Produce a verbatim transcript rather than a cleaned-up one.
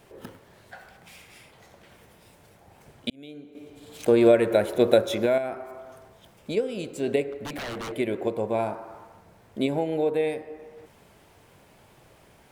移民と言われた人たちが唯一で理解できる言葉、日本語で